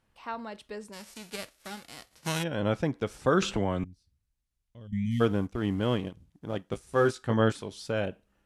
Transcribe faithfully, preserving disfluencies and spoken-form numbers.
how much business you get from it. Oh yeah, and I think the first ones are more than three million. Like the first commercial set